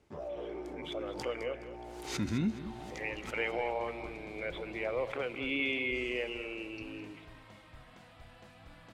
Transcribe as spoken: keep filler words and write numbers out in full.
San Antonio. Uh-huh. El pregón es el día doce y el